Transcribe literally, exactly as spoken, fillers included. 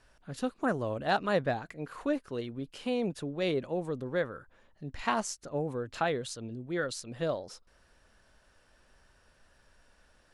I took my load at my back, and quickly we came to wade over the river, and passed over tiresome and wearisome hills.